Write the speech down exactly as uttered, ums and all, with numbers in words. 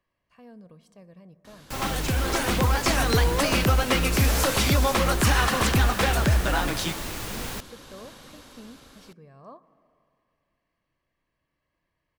사연으로 시작을 하니까 또 파이팅 하시고요.